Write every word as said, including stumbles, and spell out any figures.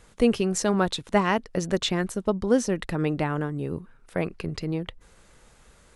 "Thinking so much of that as the chance of a blizzard coming down on you," Frank continued.